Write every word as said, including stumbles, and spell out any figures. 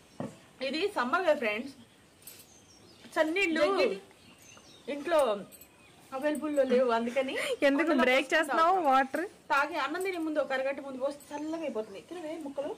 ఇది summer friends, చన్నీళ్ళు ఇంట్లో available లో లేవు, అందుకని ఎందుకు బ్రేక్ చేస్తున్నావు వాటర్ తాగి అన్నం తినే ముందు ఒక అరగంట ముందు పోస్తే చల్లగా అయిపోతుంది. తినవే ముక్కలు